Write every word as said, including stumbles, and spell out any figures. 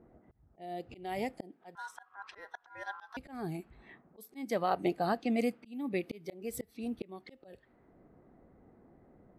किनायतन कहाँ हैं? उसने जवाब में कहा कि मेरे तीनों बेटे जंगे सिफ़ीन के मौके पर